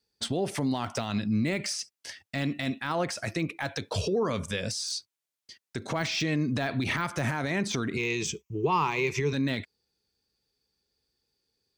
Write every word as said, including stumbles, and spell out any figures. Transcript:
Wolf from Locked On Knicks. And, and Alex, I think at the core of this, the question that we have to have answered is why, if you're the Knicks,